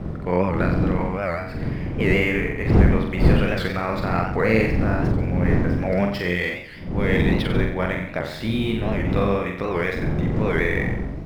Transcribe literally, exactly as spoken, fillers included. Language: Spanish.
con las drogas y de este, los vicios relacionados a apuestas, como el desmoche o el hecho de jugar en casino y todo, y todo ese tipo de,